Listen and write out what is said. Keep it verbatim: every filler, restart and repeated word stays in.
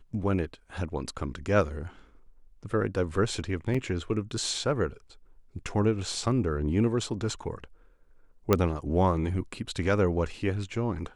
when it had once come together, the very diversity of natures would have dissevered it and torn it asunder in universal discord, were there not one who keeps together what he has joined.